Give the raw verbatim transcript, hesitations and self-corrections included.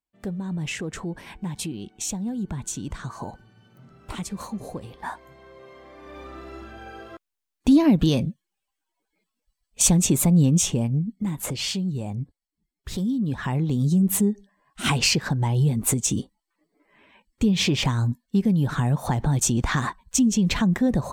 跟妈妈说出那句想要一把吉他后，他就后悔了。第二遍，想起三年前那次失言，平易女孩林英姿还是很埋怨自己。电视上一个女孩怀抱吉他静静唱歌的画